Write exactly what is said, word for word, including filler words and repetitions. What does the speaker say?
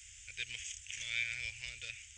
I did my, my I have a Honda